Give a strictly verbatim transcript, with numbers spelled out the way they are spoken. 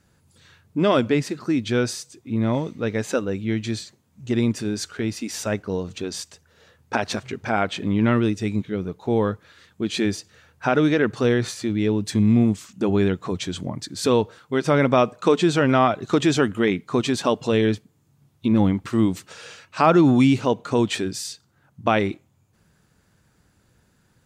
No, it basically just, you know, like I said, like you're just getting into this crazy cycle of just patch after patch, and you're not really taking care of the core, which is how do we get our players to be able to move the way their coaches want to? So we're talking about coaches are not, coaches are great. Coaches help players, you know, improve. How do we help coaches by